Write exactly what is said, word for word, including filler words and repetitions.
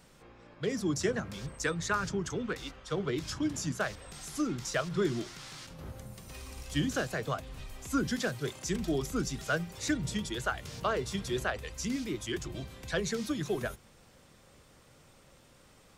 每组前两名将杀出重围，成为春季赛四强队伍。决赛赛段，四支战队经过四进三、胜区决赛、败区决赛的激烈角逐，产生最后两。